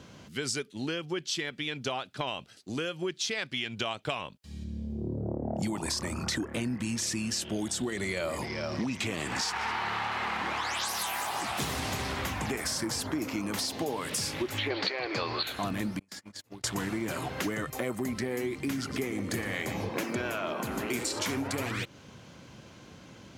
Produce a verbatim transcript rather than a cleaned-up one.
Visit live with champion dot com. live with champion dot com. You're listening to N B C Sports Radio. Weekends. This is Speaking of Sports with Jim Daniels on N B C Sports Radio, where every day is game day. And now, it's Jim Daniels.